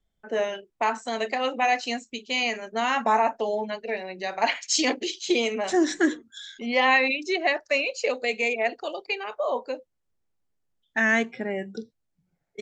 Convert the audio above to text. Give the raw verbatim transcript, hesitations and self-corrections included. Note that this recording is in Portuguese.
passando aquelas baratinhas pequenas, não a baratona grande, a baratinha pequena. E aí, de repente, eu peguei ela e coloquei na boca. Ai, credo.